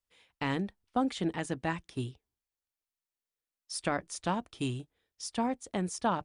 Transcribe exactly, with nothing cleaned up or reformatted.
and function as a back key. Start-stop key starts and stops